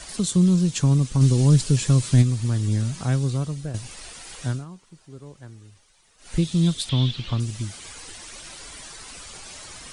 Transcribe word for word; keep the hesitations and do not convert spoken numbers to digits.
As soon as it shone upon the oyster shell frame of my mirror, I was out of bed, and out with little Emily, picking up stones upon the beach.